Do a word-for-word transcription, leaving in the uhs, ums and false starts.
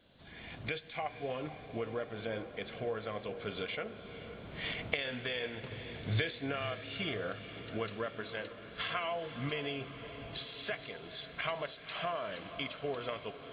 This top one would represent its horizontal position, and then this knob here would represent how many seconds, how much time each horizontal